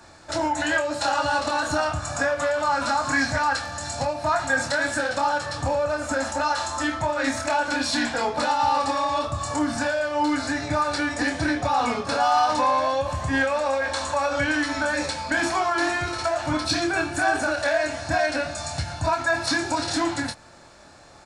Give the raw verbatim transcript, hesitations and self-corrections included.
Comi o salabaza, tebe vas na brizgat. O fac despre se bat, poră se sprat, tipo iscadre și tău bravo. Uzeu, uzingando din tribalul travo. Ioi, malignej, mismo inne, ucinem cezar entenen. Fac de ce pot ciupi.